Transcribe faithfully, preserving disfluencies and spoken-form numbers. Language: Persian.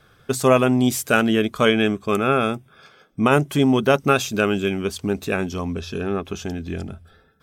به صورت الان نیستن یعنی کاری نمیکنن. من توی این مدت نشیدم اینجا اینوستمنتی انجام بشه، نمیدونم تو شنیدی یا نه.